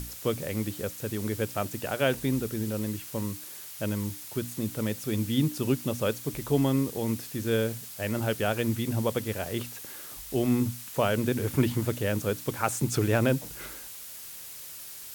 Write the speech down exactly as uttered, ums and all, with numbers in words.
Salzburg eigentlich erst seit ich ungefähr zwanzig Jahre alt bin. Da bin ich dann nämlich von einem kurzen Intermezzo in Wien zurück nach Salzburg gekommen und diese eineinhalb Jahre in Wien haben aber gereicht, um vor allem den öffentlichen Verkehr in Salzburg hassen zu lernen.